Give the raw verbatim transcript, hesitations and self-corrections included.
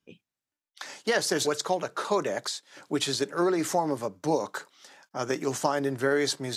Yes, there's what's called a codex, which is an early form of a book uh, that you'll find in various museums.